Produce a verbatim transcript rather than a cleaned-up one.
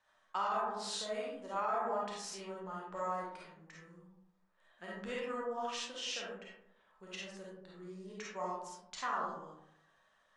I will say that I want to see what my bride can do, and bid her wash the shirt which has the three drops of tallow on it.